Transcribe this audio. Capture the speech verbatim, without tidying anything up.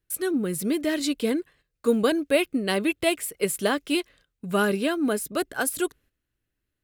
مےٚ ٲس نہٕ مٔنزِمہِ درجہِ كین كُمبن پیٹھ نوِ ٹیكس اصلاح کہ واریاہ مثبت اثرک توقع۔